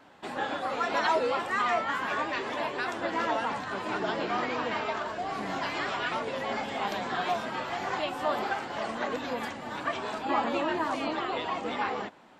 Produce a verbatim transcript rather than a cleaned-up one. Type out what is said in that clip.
เก่งสุด